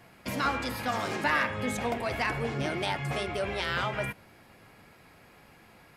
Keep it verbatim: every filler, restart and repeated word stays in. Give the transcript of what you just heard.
Maldições, factos com coisa ruim, meu neto vendeu minha alma.